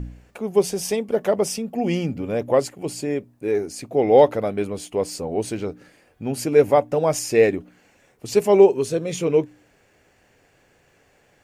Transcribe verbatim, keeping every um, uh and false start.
que você sempre acaba se incluindo, né? Quase que você é, se coloca na mesma situação, ou seja, não se levar tão a sério. Você falou, você mencionou